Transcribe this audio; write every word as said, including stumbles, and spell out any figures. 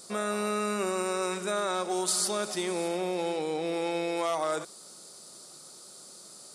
من ذا غصة وعذاب